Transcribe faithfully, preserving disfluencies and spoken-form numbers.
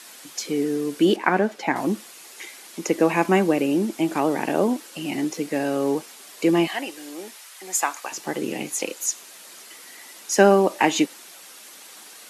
to be out of town and to go have my wedding in Colorado and to go do my honeymoon in the southwest part of the United States. So as you